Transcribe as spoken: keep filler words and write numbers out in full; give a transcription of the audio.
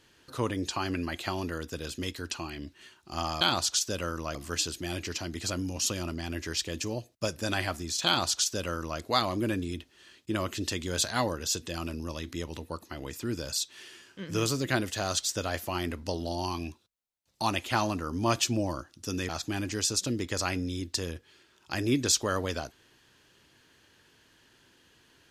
coding time in my calendar that is maker time, uh, tasks that are like versus manager time, because I'm mostly on a manager schedule. But then I have these tasks that are like, wow, I'm going to need, you know, a contiguous hour to sit down and really be able to work my way through this. Mm-hmm. Those are the kind of tasks that I find belong on a calendar much more than the task manager system, because I need to, I need to square away that.